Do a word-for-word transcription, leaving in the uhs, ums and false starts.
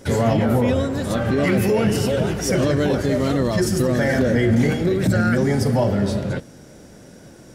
around the world. Influence, simply put, Kiss is the band that made me and millions of others